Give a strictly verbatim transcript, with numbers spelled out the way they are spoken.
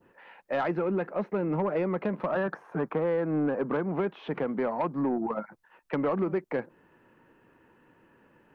آه، عايز اقول لك اصلا ان هو ايام ما كان في اياكس كان ابراهيموفيتش كان بيقعد له كان بيقعد له دكه.